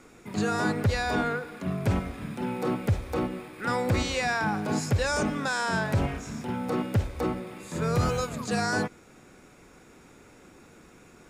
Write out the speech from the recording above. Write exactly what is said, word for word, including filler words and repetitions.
Junkyard. No, we are stone mines full of junk.